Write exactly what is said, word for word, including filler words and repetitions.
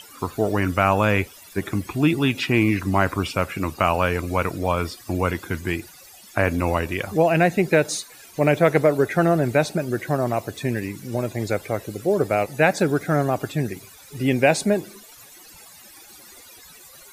for Fort Wayne Ballet that completely changed my perception of ballet and what it was and what it could be. I had no idea. Well, and I think that's, when I talk about return on investment and return on opportunity, one of the things I've talked to the board about, that's a return on opportunity. The investment